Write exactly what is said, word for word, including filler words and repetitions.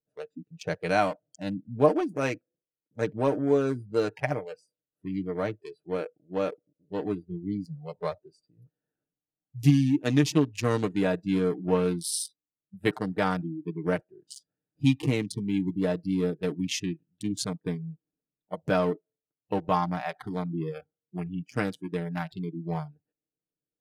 but you can check it out. And what was like, like what was the catalyst for you to write this? What, what, what was the reason? What brought this to you? The initial germ of the idea was Vikram Gandhi, the directors. He came to me with the idea that we should do something about Obama at Columbia when he transferred there in nineteen eighty-one.